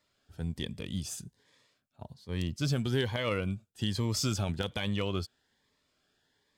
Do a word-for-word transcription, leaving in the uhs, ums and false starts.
分点的意思。好，所以之前不是还有人提出市场比较担忧的，